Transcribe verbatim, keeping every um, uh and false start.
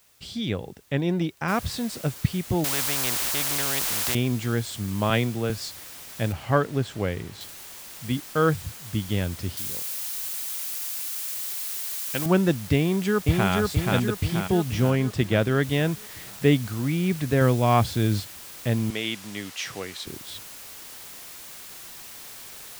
healed. And in the absence of people living in ignorant, dangerous, mindless, and heartless ways, the earth began to heal. And when the danger passed and the people joined together again, they grieved their losses and made new choices.